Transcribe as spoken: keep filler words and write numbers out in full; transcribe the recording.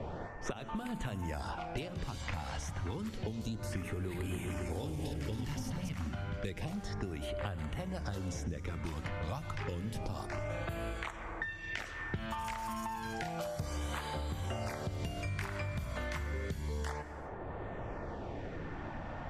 Sag mal, Tanja, der Podcast rund um die Psychologie, rund um das Leben. Bekannt durch Antenne eins Neckarburg Rock und Pop.